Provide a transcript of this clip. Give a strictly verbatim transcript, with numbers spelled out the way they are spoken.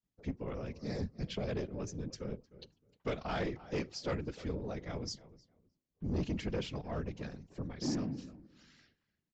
people were like, eh, I tried it and wasn't into it. But I it started to feel like I was making traditional art again for myself.